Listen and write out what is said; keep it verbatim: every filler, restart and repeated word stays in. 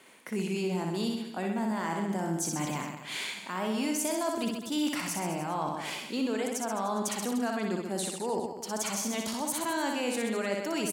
그 유일함이 얼마나 아름다운지 말야. 아이유 셀러브리티 가사예요. 이 노래처럼 자존감을 높여주고 저 자신을 더 사랑하게 해줄 노래 또 있어요.